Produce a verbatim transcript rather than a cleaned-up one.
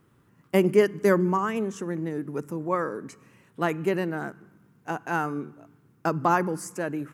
and get their minds renewed with the Word, like get in a, a, um, a Bible study